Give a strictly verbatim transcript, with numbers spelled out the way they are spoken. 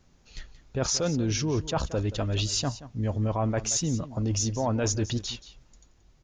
Personne ne joue aux cartes avec un magicien, murmura Maxime en exhibant un as de pique.